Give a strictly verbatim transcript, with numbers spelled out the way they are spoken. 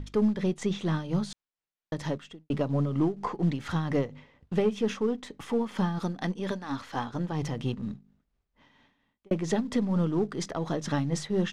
Stumm dreht sich Laios, anderthalbstündiger Monolog um die Frage, welche Schuld Vorfahren an ihre Nachfahren weitergeben. Der gesamte Monolog ist auch als reines Hörspiel